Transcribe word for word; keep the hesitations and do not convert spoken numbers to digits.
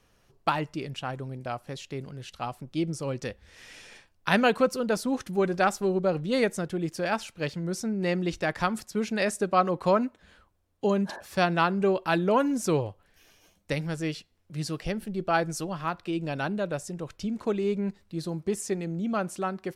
bald die Entscheidungen da feststehen und es Strafen geben sollte. Einmal kurz untersucht wurde das, worüber wir jetzt natürlich zuerst sprechen müssen, nämlich der Kampf zwischen Esteban Ocon und Fernando Alonso. Denkt man sich, wieso kämpfen die beiden so hart gegeneinander? Das sind doch Teamkollegen, die so ein bisschen im Niemandsland